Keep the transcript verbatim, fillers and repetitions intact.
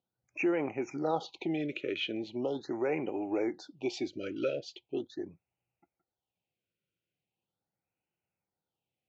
During his last communications, Mojo Raynal wrote, "This is my last bhajan."